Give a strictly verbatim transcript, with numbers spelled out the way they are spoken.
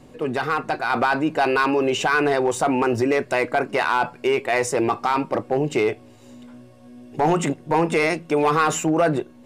तो जहां तक आबादी का नामो निशान है वो सब मंजिलें तय करके आप एक ऐसे मकाम पर पहुंचे पहुंच पहुंचे कि वहां सूरज